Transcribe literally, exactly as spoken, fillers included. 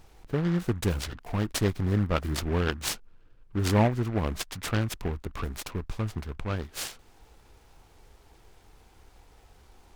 Fairy of the Desert, quite taken in by these words, resolved at once to transport the prince to a pleasanter place.